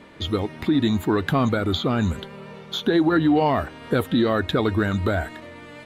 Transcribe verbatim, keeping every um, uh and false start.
Roosevelt pleading for a combat assignment. "Stay where you are," F D R telegrammed back.